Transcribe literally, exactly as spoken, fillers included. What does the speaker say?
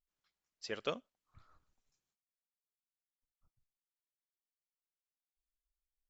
¿cierto?